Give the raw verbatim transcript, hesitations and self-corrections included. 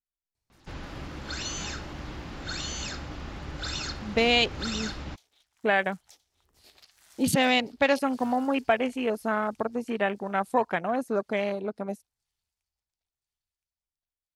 B y claro. Y se ven, pero son como muy parecidos a, por decir, alguna foca, ¿no? Es lo que, lo que me...